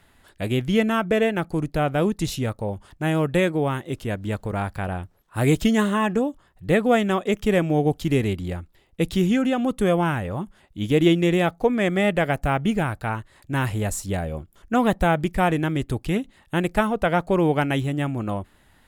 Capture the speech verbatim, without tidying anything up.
Gagĩthiĩ na mbere na kũruta thauti ciako, nayo ndegwa ĩkĩambia kũrakara. Hagĩkinya handũ, ndegwa ĩno ĩkĩremwo gũkirĩrĩria. Ĩkĩhiũria mũtwe wayo igeria-inĩ rĩa kũmemenda gatambi gaka na hĩa ciayo. No gatambi karĩ na mĩtũkĩ na nĩ kahotaga kũrũga na ihenya mũno.